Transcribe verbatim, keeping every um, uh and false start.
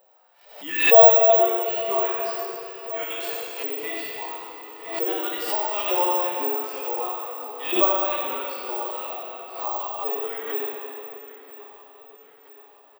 일반인들을 비교해서 유니폼, 개인식화 그랬더니 성가대원의 면접도가 일반인의 면접도가 다섯 배, 열 배